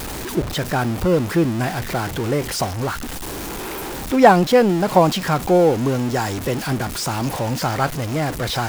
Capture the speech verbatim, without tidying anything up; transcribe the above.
อุกชะกันเพิ่มขึ้นในอัตราตัวเลขสองหลักตัวอย่างเช่นนครชิคาโกเมืองใหญ่เป็นอันดับสามของสหรัฐในแง่ประชา